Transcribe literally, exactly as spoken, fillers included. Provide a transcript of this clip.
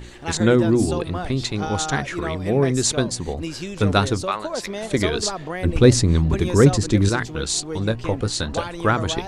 There's no rule in painting or statuary more indispensable than that of balancing figures and placing them with the greatest exactness on their proper center of gravity.